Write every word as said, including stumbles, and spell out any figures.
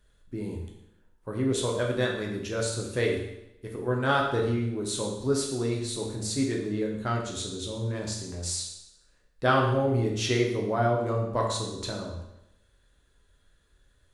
being. For he was so evidently the just of faith, if it were not that he was so blissfully, so conceitedly unconscious of his own nastiness. Down home he had shaved the wild young bucks of the town.